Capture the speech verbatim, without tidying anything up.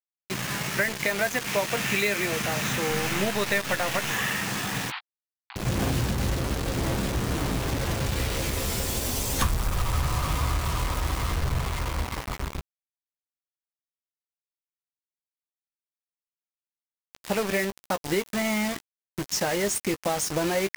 Front camera से proper clear नहीं होता, सो मूव होते हैं फटाफट। हेलो फ्रेंड, आप देख रहे हैं जायस के पास बना एक